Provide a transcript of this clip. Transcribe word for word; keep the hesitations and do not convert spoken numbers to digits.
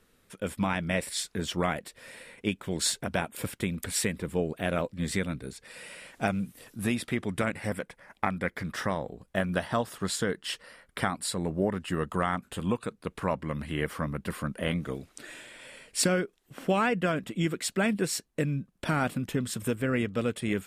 if my maths is right, equals about fifteen percent of all adult New Zealanders. Um, these people don't have it under control, and the Health Research Council awarded you a grant to look at the problem here from a different angle. So why don't, you've explained this in part in terms of the variability of